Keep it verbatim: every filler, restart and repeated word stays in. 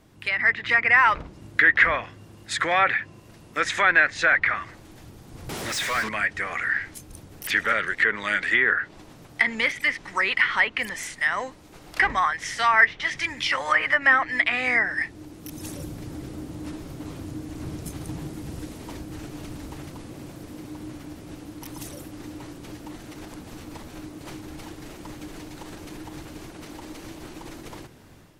Can't hurt to check it out. Good call. Squad, let's find that SATCOM. Let's find my daughter. Too bad we couldn't land here. And miss this great hike in the snow? Come on, Sarge, just enjoy the mountain air.